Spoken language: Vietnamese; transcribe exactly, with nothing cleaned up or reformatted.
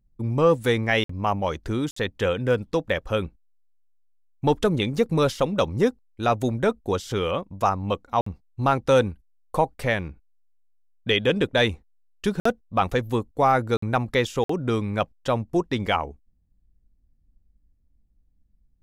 mơ về ngày mà mọi thứ sẽ trở nên tốt đẹp hơn. Một trong những giấc mơ sống động nhất là vùng đất của sữa và mật ong mang tên Cockham. Để đến được đây, trước hết bạn phải vượt qua gần năm cây số đường ngập trong pudding gạo.